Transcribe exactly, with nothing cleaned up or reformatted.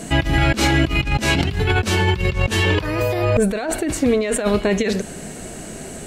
Здравствуйте, меня зовут Надежда.